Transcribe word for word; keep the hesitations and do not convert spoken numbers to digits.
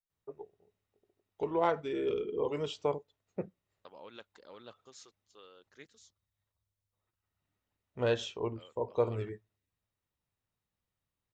كل واحد يورينا شطارته. طب اقول لك اقول لك قصة آه، كريتوس. ماشي، قول آه، فكرني اقول بيه.